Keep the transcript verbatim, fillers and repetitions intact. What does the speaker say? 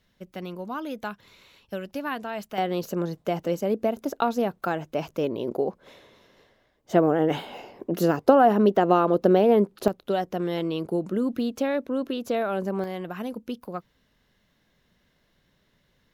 sitten niin kuin valita. Jouduttiin vähän taistelemaan niissä semmoisissa tehtävissä. Eli periaatteessa asiakkaille tehtiin niin kuin semmoinen, se saattoi olla ihan mitä vaan, mutta meidän saattoi tulla tämmöinen niin kuin Blue Peter. Blue Peter on semmoinen vähän niin kuin pikkukakka.